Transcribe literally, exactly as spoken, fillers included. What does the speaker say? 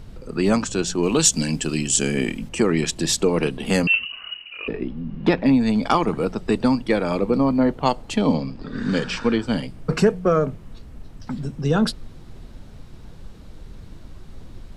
the youngsters who are listening to these uh, curious, distorted hymns uh, get anything out of it that they don't get out of an ordinary pop tune. Mitch, what do you think? Kip, uh, the, the youngsters